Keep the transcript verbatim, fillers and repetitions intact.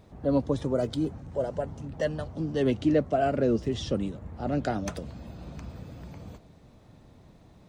Le hemos puesto por aquí, por la parte interna, un D B Killer para reducir sonido. Arranca la moto.